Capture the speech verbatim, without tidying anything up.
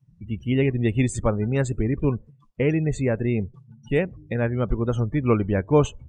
Η κικίλια για την διαχείριση της πανδημίας υπερίπτουν Έλληνες ιατροί. Και ένα βήμα πιο κοντά στον τίτλο, Ολυμπιακός